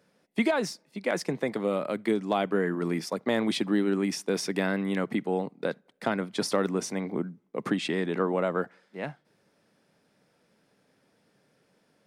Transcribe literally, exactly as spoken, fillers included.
If you guys, if you guys can think of a, a good library release, like, man, we should re-release this again, you know, people that kind of just started listening would appreciate it or whatever. Yeah.